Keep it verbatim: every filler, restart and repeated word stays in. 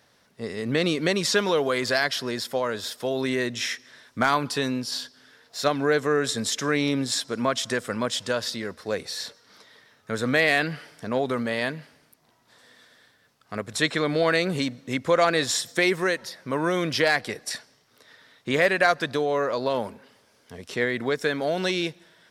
In many, many similar ways, actually, as far as foliage, mountains, some rivers and streams, but much different, much dustier place. There was a man, an older man. On a particular morning, he, he put on his favorite maroon jacket. He headed out the door alone. He carried with him only